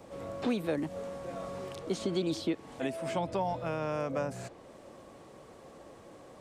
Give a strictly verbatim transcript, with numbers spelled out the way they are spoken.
où ils veulent. Et c'est délicieux. Les fous chantants, euh, bah...